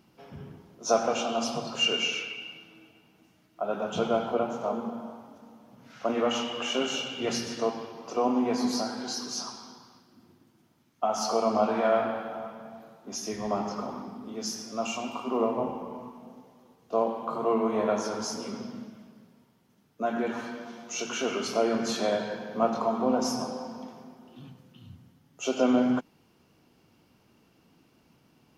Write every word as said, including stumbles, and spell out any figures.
Zaprasza nas pod krzyż. Ale dlaczego akurat tam? Ponieważ krzyż jest to tron Jezusa Chrystusa. A skoro Maryja jest Jego matką i jest naszą królową, to króluje razem z Nim. Najpierw przy krzyżu, stając się Matką Bolesną. Przy tym